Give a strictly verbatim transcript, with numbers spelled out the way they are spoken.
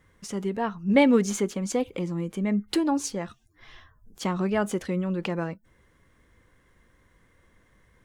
Ça débarre, même au dix-septième siècle, elles ont été même tenancières. Tiens, regarde cette réunion de cabaret.